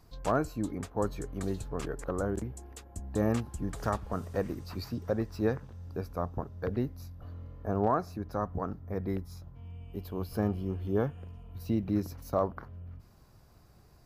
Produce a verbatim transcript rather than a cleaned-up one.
Once you import your image from your gallery, then you tap on edit. You see edit here, just tap on edit, and once you tap on edit, it will send you here. You see this sub